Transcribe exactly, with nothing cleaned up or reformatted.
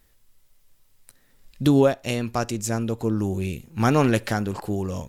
due. È empatizzando con lui, ma non leccando il culo,